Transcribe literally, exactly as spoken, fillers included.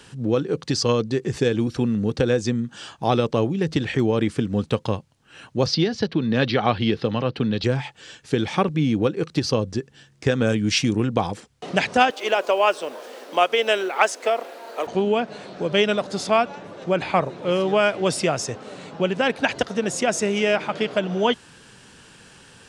والاقتصاد ثالوث متلازم على طاولة الحوار في الملتقى. والسياسة الناجعة هي ثمرة النجاح في الحرب والاقتصاد كما يشير البعض. نحتاج إلى توازن ما بين العسكر القوة وبين الاقتصاد والحرب والسياسة، ولذلك نعتقد أن السياسة هي حقيقة الموجهة